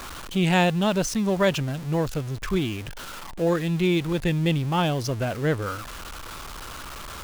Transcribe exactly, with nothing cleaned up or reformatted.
He had not a single regiment north of the Tweed, or indeed within many miles of that river.